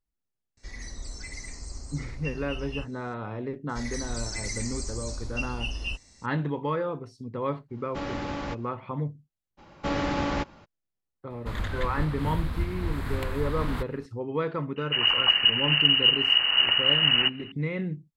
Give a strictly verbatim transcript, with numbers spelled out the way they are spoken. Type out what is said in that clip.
لا يا باشا، احنا عيلتنا عندنا بنوتة بقى وكده. انا عندي بابايا بس متوفي بقى وكده، الله يرحمه. يا رب. وعندي مامتي، وهي بقى مدرسة. هو بابايا كان مدرس اصلا ومامتي مدرسة، فاهم؟ والاتنين